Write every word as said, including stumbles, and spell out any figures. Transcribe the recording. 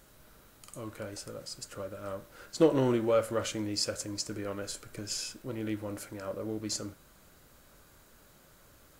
Okay, so let's just try that out. It's not normally worth rushing these settings, to be honest, because when you leave one thing out there will be some